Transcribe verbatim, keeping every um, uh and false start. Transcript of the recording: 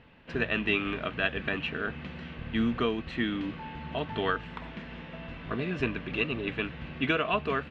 to the ending of that adventure, you go to Altdorf, or maybe it was in the beginning even. You go to Altdorf